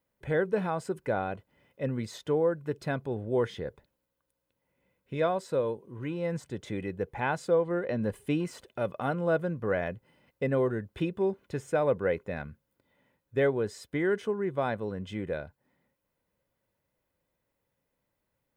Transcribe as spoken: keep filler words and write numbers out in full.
repaired the house of God, and restored the temple worship. He also reinstituted the Passover and the Feast of Unleavened Bread and ordered people to celebrate them. There was spiritual revival in Judah.